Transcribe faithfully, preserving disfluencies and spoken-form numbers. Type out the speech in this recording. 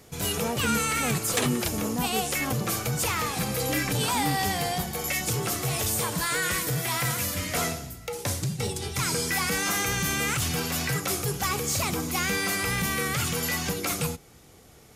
riding the coach into another saddle. Chandra